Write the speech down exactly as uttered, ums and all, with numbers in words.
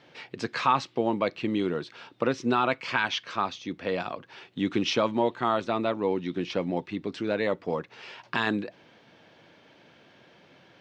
It's a cost borne by commuters, but it's not a cash cost you pay out. You can shove more cars down that road, you can shove more people through that airport, and